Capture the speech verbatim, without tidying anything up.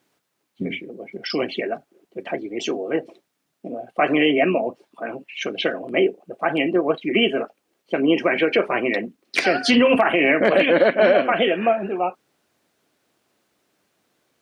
就是我是书上写的，就他以为是我们那个发行人严某好像说的事儿，我没有。那发行人对我举例子了，像民出版社这发行人，像金钟发行人，我这个发行人嘛，对吧？